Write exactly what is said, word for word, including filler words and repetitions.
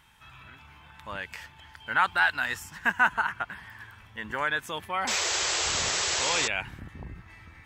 Like, they're not that nice. You enjoying it so far? Oh yeah.